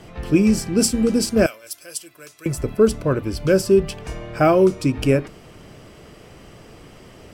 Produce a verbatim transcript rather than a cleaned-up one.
Please listen with us now as Pastor Greg brings the first part of his message, How to Get